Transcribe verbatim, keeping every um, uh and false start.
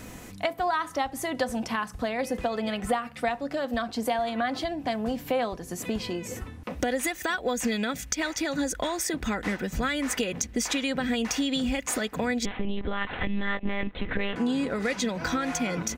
If the last episode doesn't task players with building an exact replica of Notch's L A mansion, then we failed as a species. But as if that wasn't enough, Telltale has also partnered with Lionsgate, the studio behind T V hits like Orange is the New Black and Mad Men, to create new original content.